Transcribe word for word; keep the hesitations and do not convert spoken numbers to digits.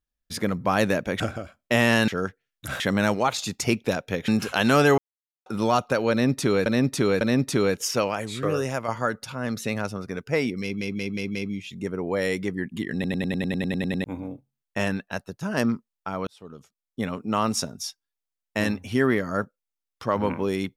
was going to buy that picture. And sure, I mean, I watched you take that picture. And I know there was a lot that went into it, went into it, went into it. So I sure. really have a hard time seeing how someone's going to pay you. Maybe, maybe, maybe, maybe you should give it away, give your, get your, mm-hmm. and at the time I was sort of, you know, nonsense. And here we are, probably